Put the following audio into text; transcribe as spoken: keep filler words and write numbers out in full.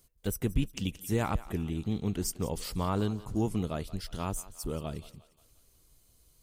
Das Gebiet liegt sehr abgelegen und ist nur auf schmalen, kurvenreichen Straßen zu erreichen.